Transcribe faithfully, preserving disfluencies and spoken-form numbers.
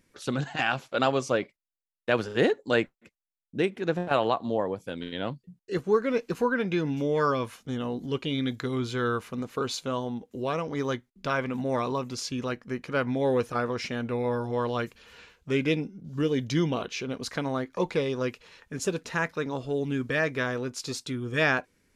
some and a half. And I was like, that was it? Like, they could have had a lot more with him, you know? If we're gonna if we're gonna do more of, you know, looking into Gozer from the first film, why don't we like dive into more? I love to see like they could have more with Ivo Shandor, or like they didn't really do much, and it was kind of like, okay, like instead of tackling a whole new bad guy, let's just do that.